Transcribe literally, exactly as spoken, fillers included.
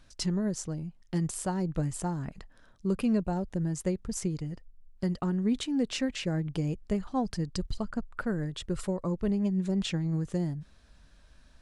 timorously and side by side, looking about them as they proceeded, and on reaching the churchyard gate they halted to pluck up courage before opening and venturing within.